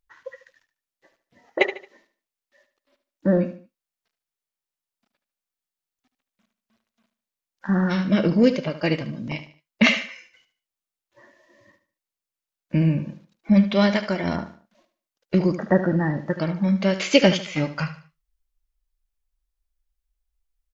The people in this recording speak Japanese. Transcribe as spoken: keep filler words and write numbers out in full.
うん。ああ、まあ動いてばっかりだもんね。うん。本当はだから、動きたくない。だから本当は土が必要か。